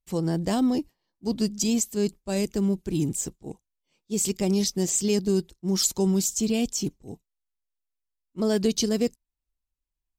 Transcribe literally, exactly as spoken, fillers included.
фонодамы будут действовать по этому принципу, если, конечно, следуют мужскому стереотипу. Молодой человек